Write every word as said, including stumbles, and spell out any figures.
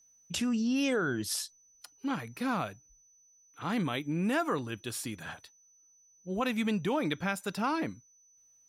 Two years. My God. I might never live to see that. What have you been doing to pass the time?